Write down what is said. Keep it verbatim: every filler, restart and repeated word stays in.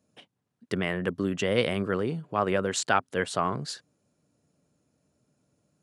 demanded a blue jay angrily while the others stopped their songs.